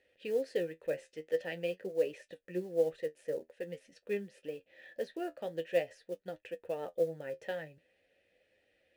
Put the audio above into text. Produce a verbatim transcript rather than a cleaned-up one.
He also requested that I make a waist of blue-watered silk for Missus Grimsley, as work on the dress would not require all my time.